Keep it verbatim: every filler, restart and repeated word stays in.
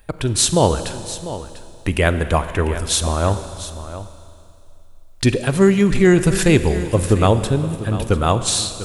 Captain Smollett, began the doctor with a smile, did ever you hear the fable of the mountain and the mouse?